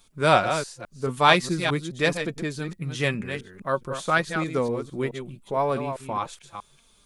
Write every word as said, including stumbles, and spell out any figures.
Thus, the vices which despotism engenders are precisely those which equality fosters.